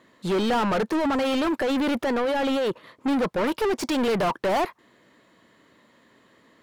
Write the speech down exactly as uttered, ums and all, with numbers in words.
எல்லா மருத்துவமனையிலும் கைவிரித்த நோயாளியை நீங்க பொழைக்க வச்சிட்டீங்களே டாக்டர்.